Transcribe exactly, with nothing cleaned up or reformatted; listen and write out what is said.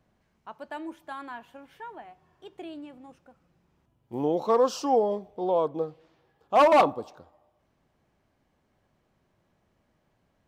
А потому что она шершавая и трение в ножках. Ну, хорошо, ладно. А лампочка?